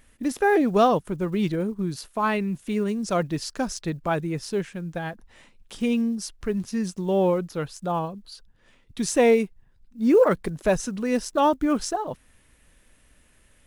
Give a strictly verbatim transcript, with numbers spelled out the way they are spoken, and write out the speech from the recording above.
It is very well for the reader whose fine feelings are disgusted by the assertion that kings, princes, lords are snobs, to say, "You are confessedly a snob yourself."